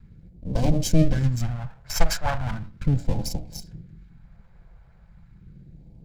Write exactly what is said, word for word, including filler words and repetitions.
nine two nine zero six one one two four six.